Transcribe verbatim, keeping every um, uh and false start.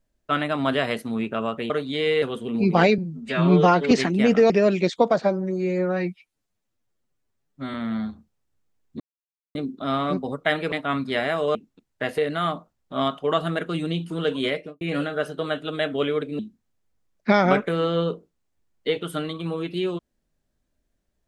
गाने का मजा है इस मूवी का वाकई। और ये वसूल मूवी है, भाई जाओ तो बाकी देख के सन्नी आना। देओल देओल किसको पसंद नहीं है भाई। हम्म। नहीं, अ, बहुत टाइम के मैंने काम किया है। और वैसे ना अ, थोड़ा सा मेरे को यूनिक क्यों लगी है, क्योंकि इन्होंने वैसे तो मतलब मैं बॉलीवुड की, हाँ हाँ। बट एक तो सन्नी की मूवी थी,